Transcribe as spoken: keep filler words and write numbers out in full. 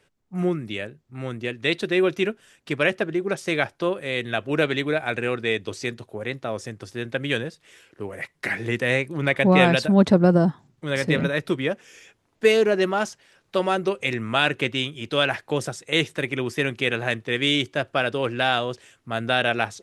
Mundial, mundial. De hecho, te digo el tiro que para esta película se gastó en la pura película alrededor de doscientos cuarenta, doscientos setenta millones. Luego la escaleta es una cantidad de Guau, es plata, mucha plata. una cantidad de Sí. plata estúpida. Pero además, tomando el marketing y todas las cosas extra que le pusieron, que eran las entrevistas para todos lados, mandar a las